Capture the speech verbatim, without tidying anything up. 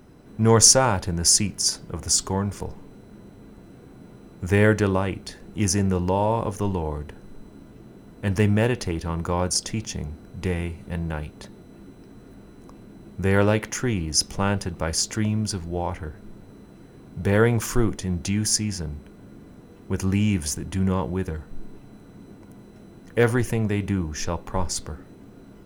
nor sat in the seats of the scornful. Their delight is in the law of the Lord, and they meditate on God's teaching day and night. They are like trees planted by streams of water, bearing fruit in due season, with leaves that do not wither. Everything they do shall prosper.